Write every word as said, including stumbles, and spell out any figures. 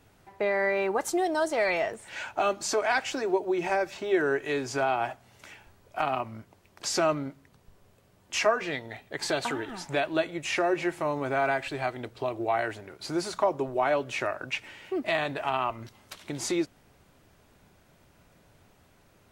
Blackberry. What's new in those areas? Um, so actually what we have here is uh, um, some charging accessories ah. that let you charge your phone without actually having to plug wires into it. So this is called the Wild Charge. Hmm. And um, you can see